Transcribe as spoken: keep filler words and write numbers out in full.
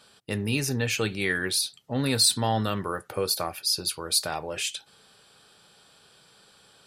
In these initial years, only a small number of post offices were established.